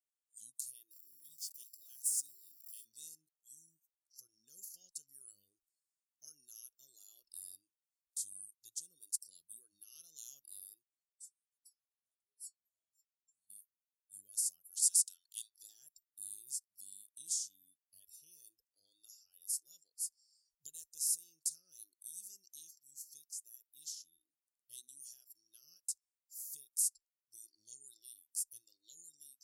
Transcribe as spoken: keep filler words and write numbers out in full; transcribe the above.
you can reach a glass ceiling, and then you, for no fault of your own, are not allowed in to the gentleman's club. You are not allowed in to the top levels of the U S soccer system, and that is the issue at hand on the highest levels. But at the same time, even if you fix that issue and you have not fixed the lower leagues, and the lower league